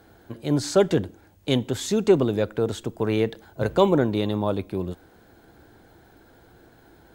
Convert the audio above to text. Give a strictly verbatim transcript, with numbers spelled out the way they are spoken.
inserted into suitable vectors to create recombinant D N A molecules.